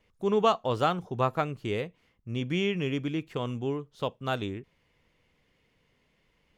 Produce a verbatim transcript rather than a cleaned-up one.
কোনোবা অজান শুভাকাঙ্খীয়ে নিবিড় নিৰিবিলি ক্ষণবোৰ স্বপ্নালীৰ